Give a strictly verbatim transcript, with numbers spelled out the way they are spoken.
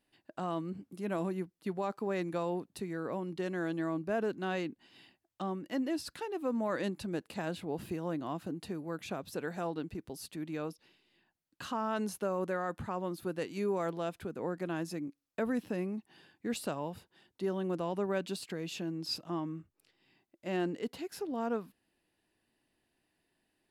Um, you know, you, you walk away and go to your own dinner in your own bed at night. Um, and there's kind of a more intimate, casual feeling often to workshops that are held in people's studios. Cons, though, there are problems with it. You are left with organizing everything yourself, dealing with all the registrations. Um, and it takes a lot of